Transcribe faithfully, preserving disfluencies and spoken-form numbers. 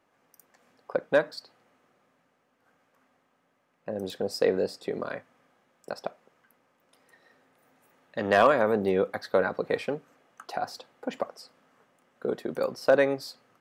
Click Next. And I'm just going to save this to my desktop. And now I have a new Xcode application, Test Pushbots. Go to Build Settings,